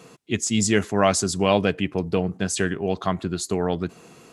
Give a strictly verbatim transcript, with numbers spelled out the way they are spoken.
it's easier for us as well that people don't necessarily all come to the store all the